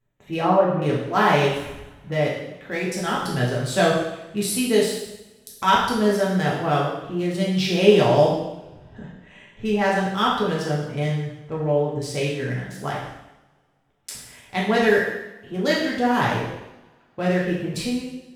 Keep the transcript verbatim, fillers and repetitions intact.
theology of life that creates an optimism. So you see this optimism that, well, he is in jail. He has an optimism in the role of the Savior in his life. And whether he lived or died, whether he continued